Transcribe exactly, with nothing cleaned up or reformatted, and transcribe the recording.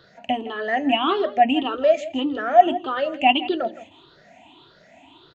அதனால நியாயப்படி ரமேஷ்க்கு நாலு காயின் கிடைக்கணும்.